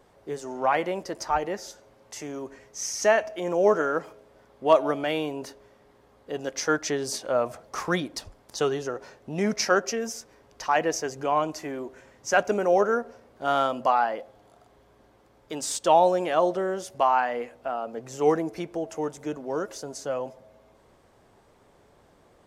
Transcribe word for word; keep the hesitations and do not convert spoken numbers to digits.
is writing to Titus to set in order what remained in the churches of Crete. So these are new churches. Titus has gone to set them in order um, by installing elders, by um, exhorting people towards good works. And so